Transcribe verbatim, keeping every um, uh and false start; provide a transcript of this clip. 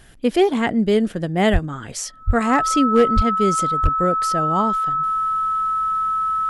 If it hadn't been for the meadow mice, perhaps he wouldn't have visited the brook so often.